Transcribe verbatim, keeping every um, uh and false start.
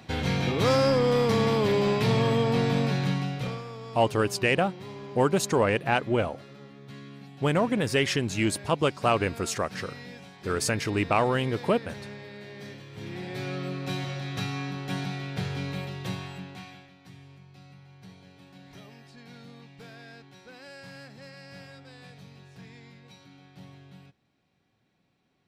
Alter its data or destroy it at will. When organizations use public cloud infrastructure, they're essentially borrowing equipment.